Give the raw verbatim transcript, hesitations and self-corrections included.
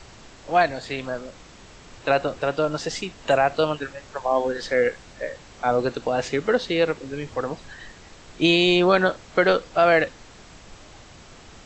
Bueno, sí, me, me- trato, trato, no sé si trato de mantenerme informado, puede ser eh, algo que te pueda decir, pero sí, de repente me informo. Y bueno, pero a ver,